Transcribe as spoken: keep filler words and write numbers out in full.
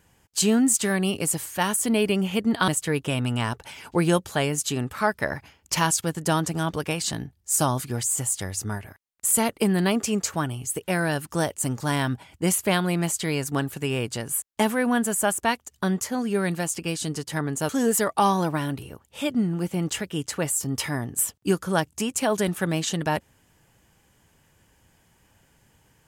June's Journey is a fascinating hidden mystery gaming app where you'll play as June Parker, tasked with a daunting obligation: solve your sister's murder. Set in the nineteen twenties, the era of glitz and glam, this family mystery is one for the ages. Everyone's a suspect until your investigation determines a clues are all around you, hidden within tricky twists and turns. You'll collect detailed information about